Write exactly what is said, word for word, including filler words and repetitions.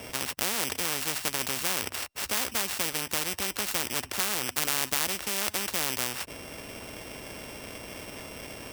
Irresistible dessert. Start by saving thirty-three percent with Prime on all body care and candles.